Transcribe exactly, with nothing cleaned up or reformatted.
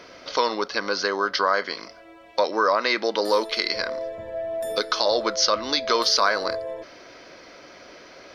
phone with him as they were driving, but were unable to locate him. The call would suddenly go silent.